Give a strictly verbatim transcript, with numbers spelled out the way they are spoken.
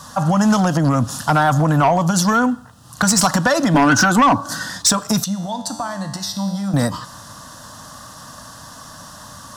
I have one in the living room, and I have one in Oliver's room, because it's like a baby monitor as well. So if you want to buy an additional unit,